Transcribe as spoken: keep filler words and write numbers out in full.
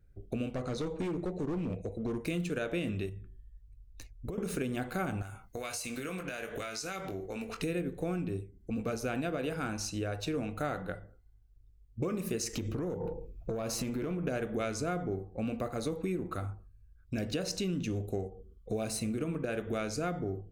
omu mpaka z'okwiruka okurumu okuguru k'encurabende. Godfrey Nyakana owasingire omudaari gwa zaabu omu kuteera ebikonde omu bazaani abari ahansi ya kiro nkaaga. Boniface Kiprop owasingire omudaari gwa zaabu omu mpaka z'okwiruka na Justin Njuko owasingire omudaari gwa zaabu